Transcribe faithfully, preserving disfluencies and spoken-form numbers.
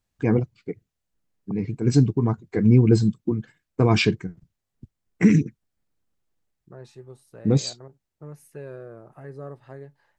يعمل لك مشكله. لأن انت لازم تكون معاك الكارنيه، ولازم تكون تبع شركه. ماشي. بص، آه، بس يعني أنا بس آه، عايز اعرف حاجة.